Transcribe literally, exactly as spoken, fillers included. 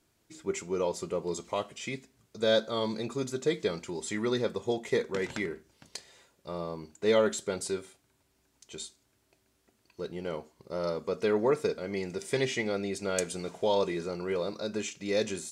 which would also double as a pocket sheath, that um, includes the takedown tool. So you really have the whole kit right here. Um, they are expensive, just letting you know, uh, but they're worth it. I mean, the finishing on these knives and the quality is unreal. And the, the edge is